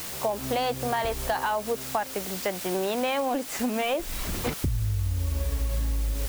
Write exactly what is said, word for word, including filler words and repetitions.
complet, mai ales că a avut foarte grijă de mine. Mulțumesc!